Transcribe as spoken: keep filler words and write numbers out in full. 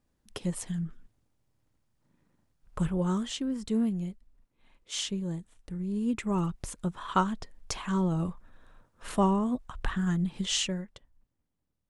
kiss him. But while she was doing it, she let three drops of hot tallow fall upon his shirt.